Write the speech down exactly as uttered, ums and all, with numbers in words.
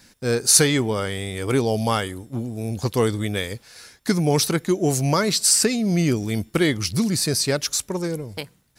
uh, saiu em abril ou maio um relatório do I N E que demonstra que houve mais de cem mil empregos de licenciados que se perderam. Sim.